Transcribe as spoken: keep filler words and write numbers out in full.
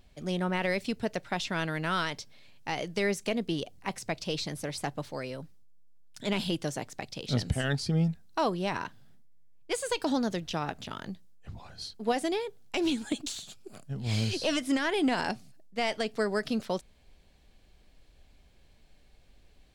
No matter if you put the pressure on or not, uh, there's going to be expectations that are set before you. And I hate those expectations. As parents, you mean? Oh, yeah. This is like a whole nother job, John. It was. Wasn't it? I mean, like, it was. If it's not enough that, like, we're working full